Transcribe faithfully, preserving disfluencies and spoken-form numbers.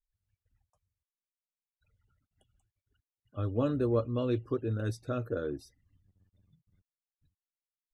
I wonder what Molly put in those tacos.